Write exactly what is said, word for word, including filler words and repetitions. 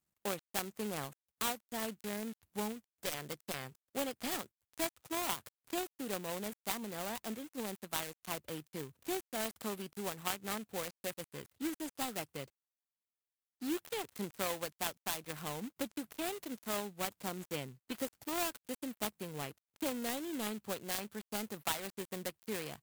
or something else. Outside germs won't stand a chance. When it counts, test Clorox. Kill Pseudomonas, Salmonella, and influenza virus type A two. Kill SARS CoV two on hard, non-porous surfaces. Use as directed. You can't control what's outside your home, but you can control what comes in. Because Clorox disinfecting wipes kill ninety-nine point nine percent of viruses and bacteria.